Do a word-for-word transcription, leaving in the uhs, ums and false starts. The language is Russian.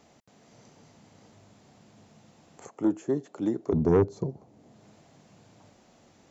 включить клипы децл